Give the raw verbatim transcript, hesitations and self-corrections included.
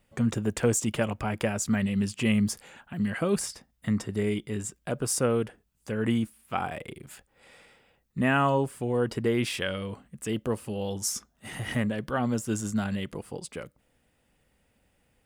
Welcome to the Toasty Kettle Podcast. My name is James. I'm your host, and today is episode thirty-five. Now for today's show, it's April Fool's, and I promise this is not an April Fool's joke.